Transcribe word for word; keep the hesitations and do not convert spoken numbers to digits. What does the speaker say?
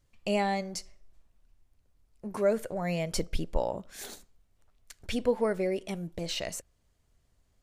and growth-oriented people, people who are very ambitious.